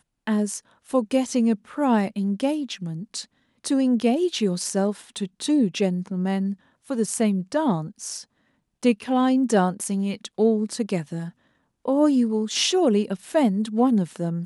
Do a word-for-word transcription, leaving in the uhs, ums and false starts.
as forgetting a prior engagement, to engage yourself to two gentlemen for the same dance, decline dancing it altogether, or you will surely offend one of them.